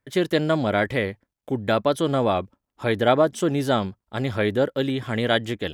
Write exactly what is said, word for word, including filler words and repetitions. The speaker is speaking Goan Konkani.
चेर तेन्ना मराठे, कुड्डापाचो नवाब, हैदराबादचो निजाम आनी हैदर अली हांणी राज्य केलें.